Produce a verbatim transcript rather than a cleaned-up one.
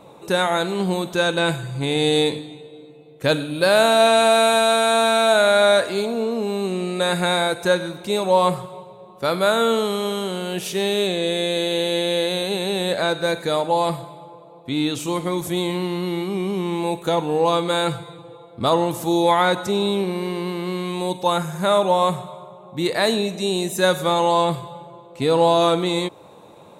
عنه تلهي كلا إنها تذكرة فمن شاء ذكره في صحف مكرمة مرفوعة مطهرة بأيدي سفرة كرام